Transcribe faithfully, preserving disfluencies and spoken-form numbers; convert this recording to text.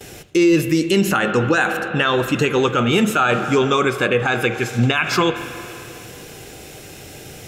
is the inside, the weft. Now, if you take a look on the inside, you'll notice that it has like this natural